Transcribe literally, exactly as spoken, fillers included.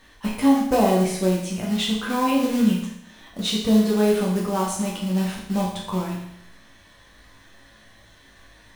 I can't bear this waiting, and I shall cry in a minute." And she turned away from the glass, making an effort not to cry.